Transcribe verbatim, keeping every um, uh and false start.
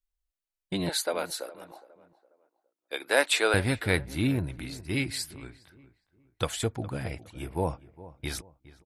и не оставаться одному. Когда человек один и бездействует, то все пугает его и